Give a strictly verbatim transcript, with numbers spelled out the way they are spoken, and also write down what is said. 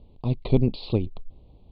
I couldn't sleep.